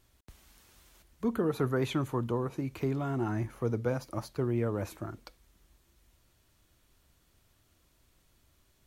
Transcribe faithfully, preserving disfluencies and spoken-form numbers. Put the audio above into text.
Book a reservation for Dorothy, Kayla and I for the best Osteria restaurant.